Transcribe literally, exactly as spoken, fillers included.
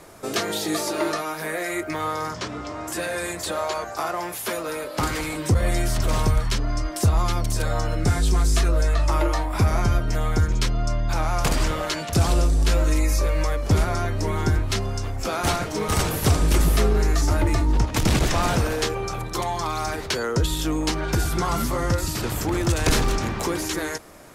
She said I hate my day job, I don't feel it. I need race car, top down to match my ceiling. I don't have none, have none. Dollar billies in my bag run, bag run. Fuck your feelings, I need pilot, gon' high, parachute. This is my first, if we land in quicksand.